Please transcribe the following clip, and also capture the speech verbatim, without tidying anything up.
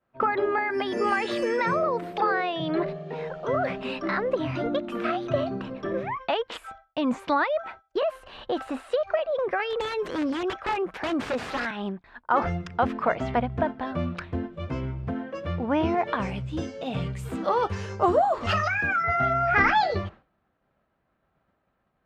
Corn mermaid marshmallow slime. Ooh, I'm very excited. Eggs in slime? Yes, it's a secret ingredient in unicorn princess slime. Oh, of course. Where are the eggs? Oh, oh! Hello! Hi!